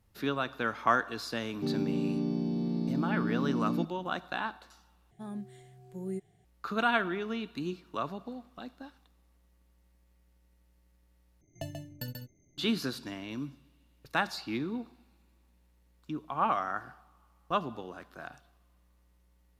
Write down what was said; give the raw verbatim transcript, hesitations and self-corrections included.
I feel like their heart is saying to me, am I really lovable like that? Um, boy. Could I really be lovable like that? In Jesus' name, if that's you, you are lovable like that.